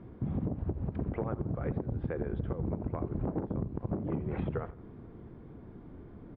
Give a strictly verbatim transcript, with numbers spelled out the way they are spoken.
plywood base, as I said, it was twelve mil plywood on, on the Unistra.